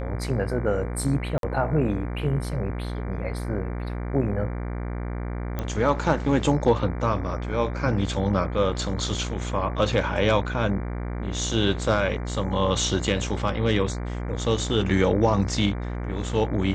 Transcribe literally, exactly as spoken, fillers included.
重庆的这个机票，它会偏向于便宜还是比较贵呢？主要看，因为中国很大嘛，主要看你从哪个城市出发，而且还要看你是在什么时间出发，因为有有时候是旅游旺季，比如说五一